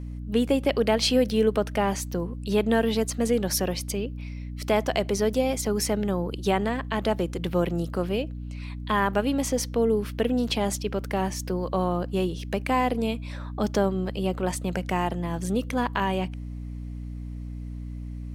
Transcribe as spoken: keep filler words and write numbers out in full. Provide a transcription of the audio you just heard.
Vítejte u dalšího dílu podcastu Jednorožec mezi nosorožci. V této epizodě jsou se mnou Jana a David Dvorníkovi a bavíme se spolu v první části podcastu o jejich pekárně, o tom, jak vlastně pekárna vznikla a jak